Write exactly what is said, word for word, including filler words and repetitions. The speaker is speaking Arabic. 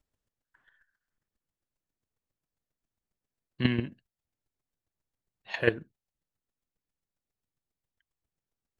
إمم. حلو.